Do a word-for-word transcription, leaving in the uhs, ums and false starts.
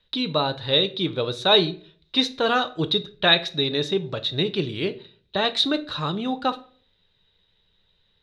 की बात है कि व्यवसायी किस तरह उचित टैक्स देने से बचने के लिए टैक्स में खामियों का